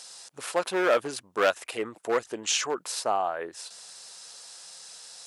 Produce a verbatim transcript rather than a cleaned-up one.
The flutter of his breath came forth in short sighs.